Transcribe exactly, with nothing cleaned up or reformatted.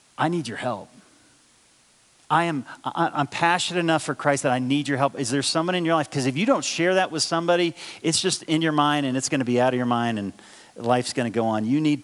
I need your help. I am, I, I'm passionate enough for Christ that I need your help. Is there someone in your life? Because if you don't share that with somebody, it's just in your mind and it's going to be out of your mind and life's going to go on. You need